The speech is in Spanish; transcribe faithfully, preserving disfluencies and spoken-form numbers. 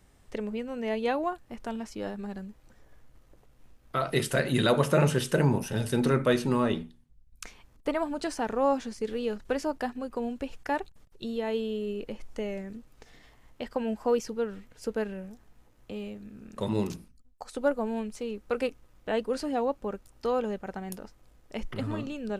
Extremos. Bien, donde hay agua están las ciudades más grandes. Ah, está, y el agua está en los extremos. En el centro del país no hay. Tenemos muchos arroyos y ríos, por eso acá es muy común pescar y hay este es como un hobby súper súper em, Común. súper común, sí, porque hay cursos de agua por todos los departamentos. Es, es muy Ajá. lindo